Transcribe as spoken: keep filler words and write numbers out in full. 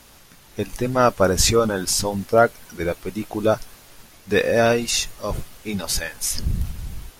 El tema apareció en el soundtrack de la película "The Age of Innocence".